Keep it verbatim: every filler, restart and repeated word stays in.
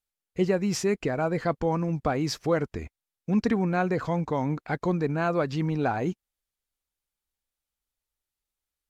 Ella dice que hará de Japón un país fuerte. Un tribunal de Hong Kong ha condenado a Jimmy Lai